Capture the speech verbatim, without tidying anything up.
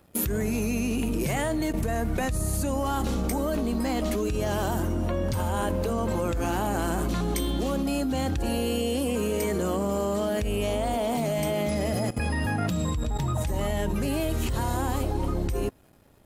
Free and the best so I won't metu ya adomora won't meti no yeah. Let me high.